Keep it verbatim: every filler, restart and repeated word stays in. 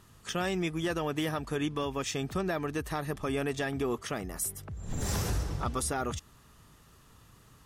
اوکراین میگوید آماده همکاری با واشنگتن در مورد طرح پایان جنگ اوکراین است. عباس عراق